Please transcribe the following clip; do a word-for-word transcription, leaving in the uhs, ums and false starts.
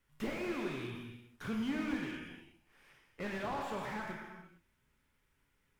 daily community. And it also happened